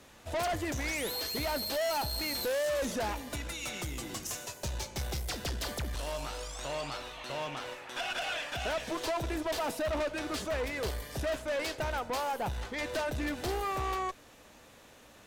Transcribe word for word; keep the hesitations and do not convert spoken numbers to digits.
Fora de mim e as boas me beija. Toma, toma, toma. É pro como diz meu parceiro Rodrigo do Feinho. Ser feinho tá na moda, então divulga.